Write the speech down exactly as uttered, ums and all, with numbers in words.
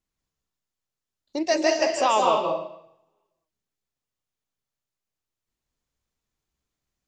انت اسئلتك صعبة.